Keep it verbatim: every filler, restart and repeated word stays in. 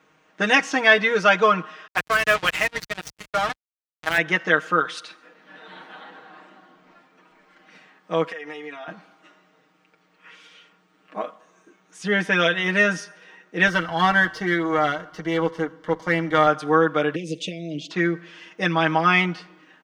The next thing I do is I go and I find out when Henry's going to speak on, and I get there first. Okay, maybe not. Well, seriously, though, it is it is an honor to uh, to be able to proclaim God's word, but it is a challenge too in my mind